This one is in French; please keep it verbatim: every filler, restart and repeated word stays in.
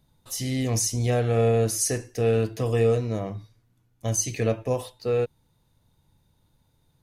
On signale sept torreón ainsi que la porte